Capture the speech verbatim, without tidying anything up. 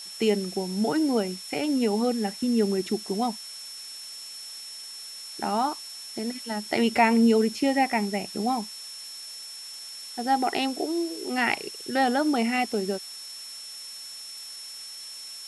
tiền của mỗi người sẽ nhiều hơn là khi nhiều người chụp, đúng không? Đó, thế nên là tại vì càng nhiều thì chia ra càng rẻ, đúng không? Thật ra bọn em cũng ngại, đây là lớp mười hai tuổi rồi.